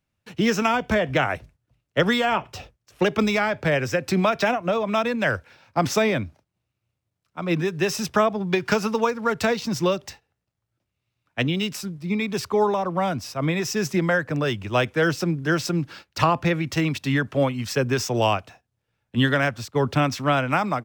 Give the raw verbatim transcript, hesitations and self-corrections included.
He is an iPad guy. Every out, flipping the iPad. Is that too much? I don't know. I'm not in there. I'm saying, I mean, th- this is probably because of the way the rotations looked. And you need some, you need to score a lot of runs. I mean, this is the American League. Like there's some there's some top heavy teams. To your point, you've said this a lot, and you're going to have to score tons of runs. And I'm not